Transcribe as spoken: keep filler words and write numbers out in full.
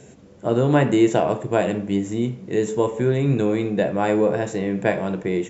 although my days are occupied and busy it is fulfilling knowing that my work has an impact on the patient